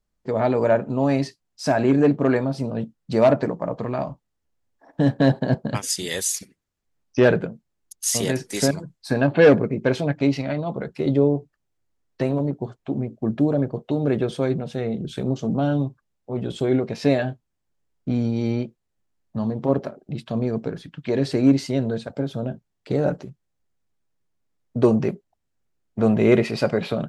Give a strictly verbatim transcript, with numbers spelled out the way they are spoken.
que vas a lograr no es salir del problema, sino llevártelo para otro lado. Así es, ¿Cierto? Entonces, suena, ciertísimo. suena feo porque hay personas que dicen, ay, no, pero es que yo tengo mi, costu- mi cultura, mi costumbre, yo soy, no sé, yo soy musulmán o yo soy lo que sea y no me importa, listo, amigo, pero si tú quieres seguir siendo esa persona, quédate donde, donde eres esa persona.